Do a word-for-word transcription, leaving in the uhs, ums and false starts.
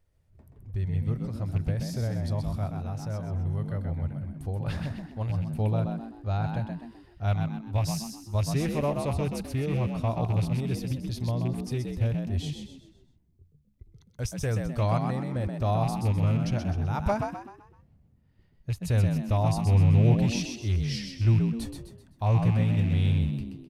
bin mich wirklich am verbessern in Sachen Lesen und Schauen, wo mir empfohlen, wo empfohlen werden. Ähm, was, was ich vor allem so ein das Gefühl hatte, oder was mir ein weiteres Mal aufgezeigt hat, ist, es zählt gar nicht mehr das, was Menschen erleben. Es zählt das, was logisch ist, laut allgemeiner Meinung.